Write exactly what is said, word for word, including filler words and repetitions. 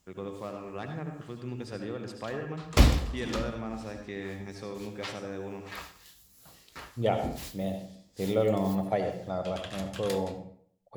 El God of War Ragnarok, que fue el último que salió, el Spider-Man. Y el LOL, hermano, sabes que eso nunca sale de uno. Ya, bien. El LOL no, no falla, la verdad. Es un juego